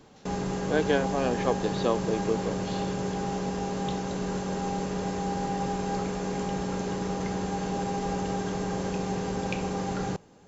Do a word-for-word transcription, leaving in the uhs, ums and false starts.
Where can I find a shop that sells paper cups?